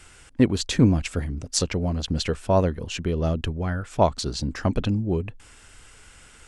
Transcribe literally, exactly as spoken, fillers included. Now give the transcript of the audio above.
It was too much for him that such a one as Mister Fothergill should be allowed to wire foxes in Trumpeton Wood.